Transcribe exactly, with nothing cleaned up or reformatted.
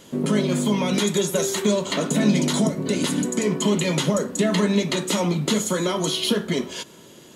Praying for my niggas that's still attending court dates. Been put in work. Dare a nigga tell me different. I was tripping.